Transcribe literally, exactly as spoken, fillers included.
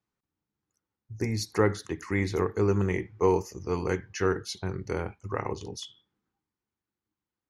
These drugs decrease or eliminate both the leg jerks and the arousals.